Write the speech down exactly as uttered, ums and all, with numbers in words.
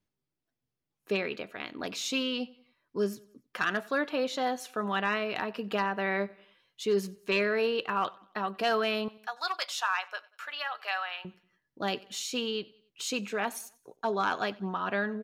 very different. Like, she was kind of flirtatious from what I, I could gather. She was very out outgoing, a little bit shy, but pretty outgoing. Like, she she dressed a lot like modern